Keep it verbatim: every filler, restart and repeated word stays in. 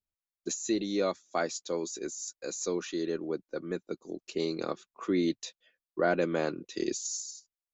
The city of Phaistos is associated with the mythical king of Crete, Rhadamanthys.